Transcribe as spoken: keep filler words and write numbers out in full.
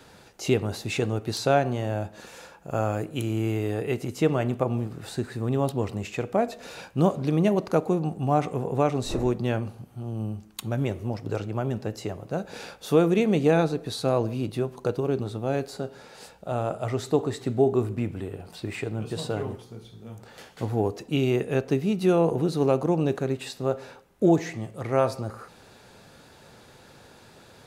темы Священного Писания, и эти темы, они, по-моему, их невозможно исчерпать. Но для меня вот какой важен сегодня момент, может быть, даже не момент, а тема. Да? В свое время я записал видео, которое называется «О жестокости Бога в Библии, в Священном я Писании». Смотрел, кстати, да. Вот. И это видео вызвало огромное количество очень разных